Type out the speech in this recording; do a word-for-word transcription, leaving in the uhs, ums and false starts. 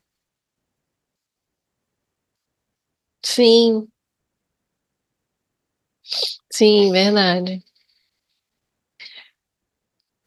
Sim. Sim, verdade.